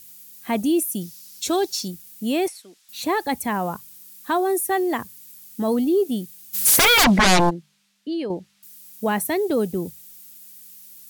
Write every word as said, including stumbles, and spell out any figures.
hadisi, coci, Yesu, shaƙatawa, hawan sallah, maulidi, sallar gani, iyo, wasan dodo.